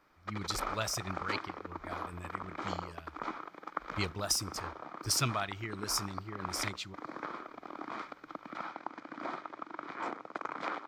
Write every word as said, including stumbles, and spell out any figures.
you would just bless it and break it, Lord God, and that it would be uh, be a blessing to, to somebody here listening here in the sanctuary.